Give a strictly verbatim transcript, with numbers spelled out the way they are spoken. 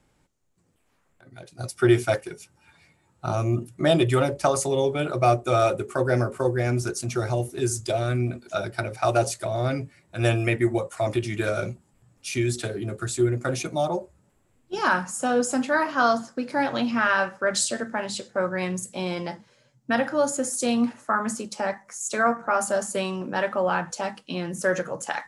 I imagine that's pretty effective. Um, Amanda, do you want to tell us a little bit about the, the program or programs that Centura Health is done, uh, kind of how that's gone, and then maybe what prompted you to choose to, you know, pursue an apprenticeship model? Yeah, so Centura Health, we currently have registered apprenticeship programs in medical assisting, pharmacy tech, sterile processing, medical lab tech, and surgical tech.